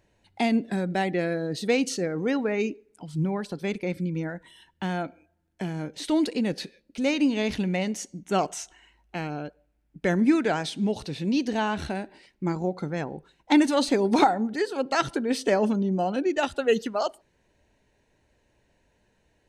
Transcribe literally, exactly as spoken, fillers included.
En uh, bij de Zweedse Railway, of Noors, dat weet ik even niet meer, uh, uh, stond in het kledingreglement dat uh, Bermuda's mochten ze niet dragen, maar rokken wel. En het was heel warm, dus wat dachten de stel van die mannen? Die dachten, weet je wat?